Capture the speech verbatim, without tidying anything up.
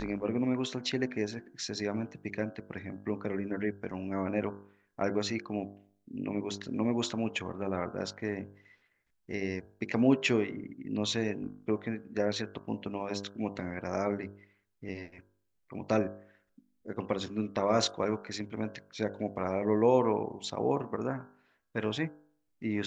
Sin embargo, no me gusta el chile que es excesivamente picante, por ejemplo, un Carolina Reaper o un habanero, algo así como no me gusta, no me gusta mucho, ¿verdad? La verdad es que eh, pica mucho y, y no sé, creo que ya a cierto punto no es como tan agradable eh, como tal, a comparación de un tabasco, algo que simplemente sea como para dar olor o sabor, ¿verdad? Pero sí, y